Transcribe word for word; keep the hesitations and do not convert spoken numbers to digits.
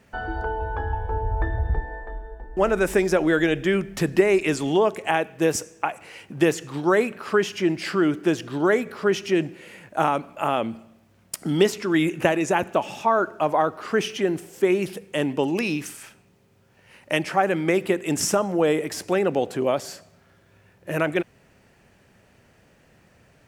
One of the things that we are going to do today is look at this, uh, this great Christian truth, this great Christian um, um, mystery that is at the heart of our Christian faith and belief, and try to make it in some way explainable to us. And I'm going to